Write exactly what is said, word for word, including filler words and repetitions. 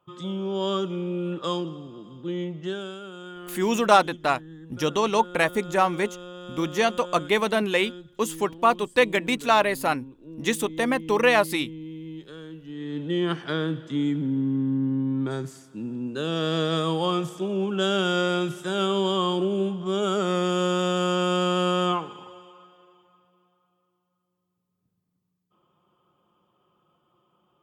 Fuse ਉਡਾ ਦਿੱਤਾ ਜਦੋਂ ਲੋਕ ਟ੍ਰੈਫਿਕ ਜਾਮ ਵਿੱਚ ਦੂਜਿਆਂ ਤੋਂ ਅੱਗੇ ਵਧਣ ਲਈ ਉਸ ਫੁੱਟਪਾਥ ਉੱਤੇ ਗੱਡੀ ਚਲਾ ਰਹੇ ਸਨ ਜਿਸ ਉੱਤੇ ਮੈਂ ਤੁਰ ਰਿਹਾ ਸੀ।